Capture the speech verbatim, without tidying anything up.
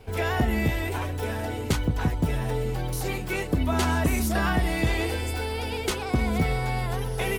Got it, I got it, I got it. She get the party started.